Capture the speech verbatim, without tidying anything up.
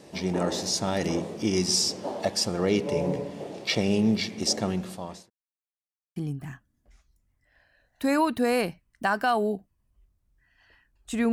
In our society is accelerating. Change is coming fast. 들린다. 돼오 돼. 나가오. 주룡